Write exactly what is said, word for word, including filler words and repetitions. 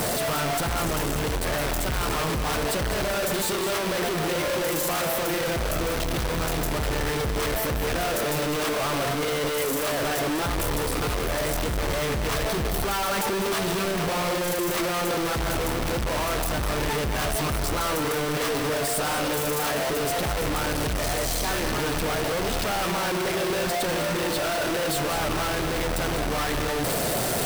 It's prime time, money quick, take time. I'm about to check it up, just a little, make it big, play, spot, fuck it up. Do what you do, man, fuck it real quick, fuck it up. In the middle, I'ma get it wet like a mama. Just look at that, get the air, keep it fly like the movies, you ain't ballin', nigga on the line. Looking for our town, nigga, that's my slime. Real niggas west side, living like this. Cali, my nigga, ass Cali, my nigga, twice. Go just try, my nigga, let's turn this bitch up, let's ride, my nigga, tell me why you